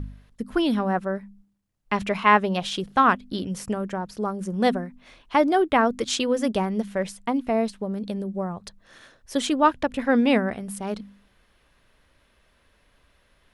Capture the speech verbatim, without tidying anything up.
The queen, however, after having, as she thought, eaten Snowdrop's lungs and liver, had no doubt that she was again the first and fairest woman in the world. So she walked up to her mirror and said,